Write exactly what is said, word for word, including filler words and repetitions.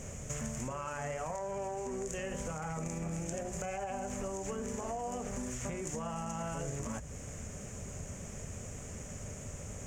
My oldest son in Bethel was lost. He was my